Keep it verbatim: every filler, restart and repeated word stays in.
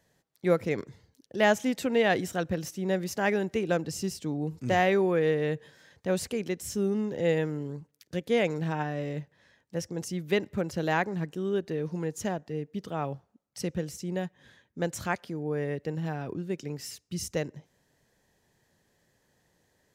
Joachim, lad os lige turnere Israel-Palæstina. Vi snakkede en del om det sidste uge. Mm. Der er jo, øh, der er jo sket lidt siden. Øh, regeringen har, øh, hvad skal man sige, vendt på en tallerken, har givet et øh, humanitært øh, bidrag til Palæstina. Man trak jo øh, den her udviklingsbistand.